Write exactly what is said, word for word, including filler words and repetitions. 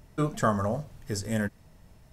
terminal is energy.